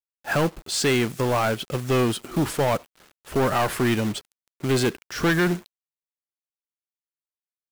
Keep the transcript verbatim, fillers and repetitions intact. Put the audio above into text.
Help save the lives of those who fought for our freedoms. Visit triggered